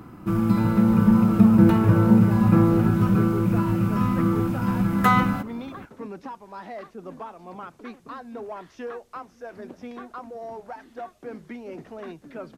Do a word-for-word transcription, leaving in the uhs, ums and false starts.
From the top of my head to the bottom of my feet, I know I'm chill, I'm seventeen, I'm all wrapped up in being clean, cause